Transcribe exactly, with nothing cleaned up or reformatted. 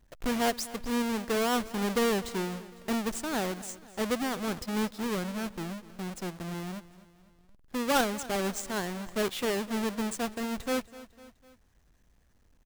Perhaps the balloon would go off in a day or two, and besides, I did not want to make you unhappy, answered the man, who was, by this time, quite sure he had been suffering torture.